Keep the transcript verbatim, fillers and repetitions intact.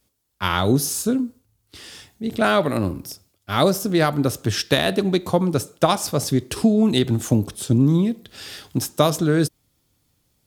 Außer wir glauben an uns. Außer wir haben das Bestätigung bekommen, dass das, was wir tun, eben funktioniert. Und das löst